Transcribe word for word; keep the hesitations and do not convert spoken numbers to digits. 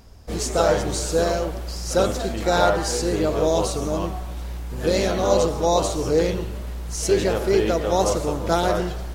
que estais no céu, santificado seja o vosso nome. Venha a nós o vosso reino, seja feita a vossa vontade,